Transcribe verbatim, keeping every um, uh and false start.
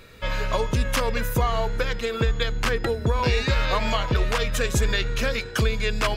O G told me fall back and let that paper roll. I'm out the way chasing that cake, clinging on